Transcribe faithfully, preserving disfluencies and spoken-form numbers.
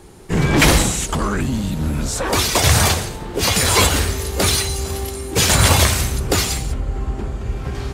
Screams.